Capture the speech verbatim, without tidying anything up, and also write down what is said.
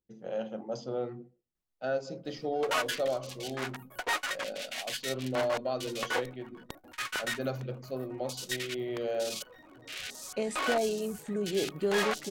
في آخر مثلا آه ست شهور أو سبع شهور آه عاصرنا بعض المشاكل عندنا في الاقتصاد المصري. آه Esta influye, yo digo que